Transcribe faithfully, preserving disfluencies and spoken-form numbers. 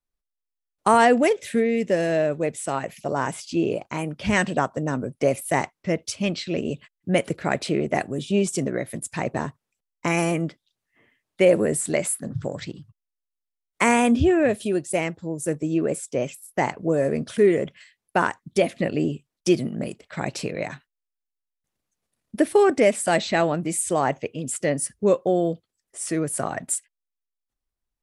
I went through the website for the last year and counted up the number of deaths that potentially met the criteria that was used in the reference paper, and there was less than forty. And here are a few examples of the U S deaths that were included, but definitely didn't meet the criteria. The four deaths I show on this slide, for instance, were all suicides.